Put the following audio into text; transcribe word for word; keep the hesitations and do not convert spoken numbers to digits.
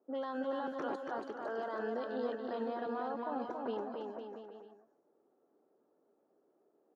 Glándula prostática grande y el pene armado con espinas.